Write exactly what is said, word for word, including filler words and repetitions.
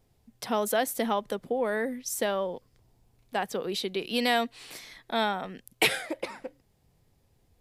tells us to help the poor, so that's what we should do, you know? Um,